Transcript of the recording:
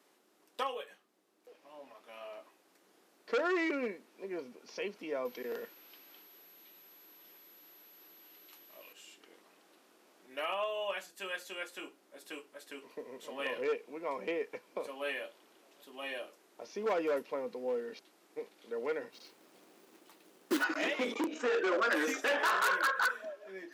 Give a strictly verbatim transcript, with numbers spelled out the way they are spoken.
Throw it. Oh my God. Curry, niggas, safety out there. Oh shit. No, that's a two. That's two. That's two. That's two. That's two. It's a layup. We're gonna hit. We're gonna hit. It's a layup. It's a layup. I see why you like playing with the Warriors. They're winners. Hey, he said they're winners.